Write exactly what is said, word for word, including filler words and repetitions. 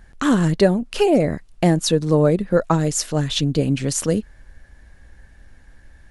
"I don't care," answered Lloyd, her eyes flashing dangerously.